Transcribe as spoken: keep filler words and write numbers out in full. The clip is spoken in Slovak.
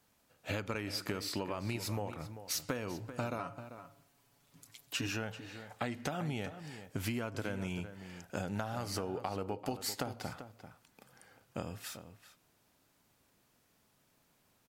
hebrejského slova mizmor, spev, hra. Čiže aj tam je vyjadrený názov alebo podstata.